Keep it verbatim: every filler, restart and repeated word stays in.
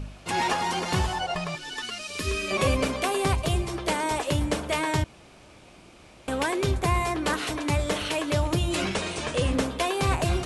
انت يا انت انت وانت ما احنا الحلوين. انت يا انت